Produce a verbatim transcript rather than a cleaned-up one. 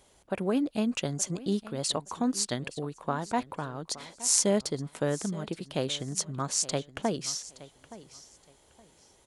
But when entrance and egress are constant or required by crowds, certain further modifications must take place.